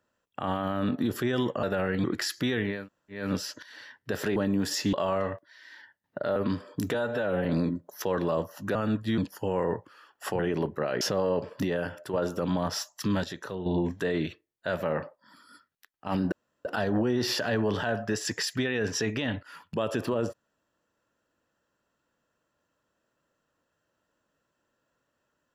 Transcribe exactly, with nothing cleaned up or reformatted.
and you feel other experience the free when you see are um, gathering for love, and you for for real bride. So yeah, it was the most magical day ever, and I wish I will have this experience again, but it was